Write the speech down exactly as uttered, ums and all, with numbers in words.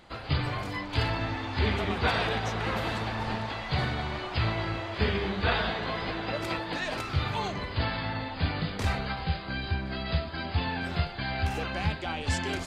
The bad guy escapes.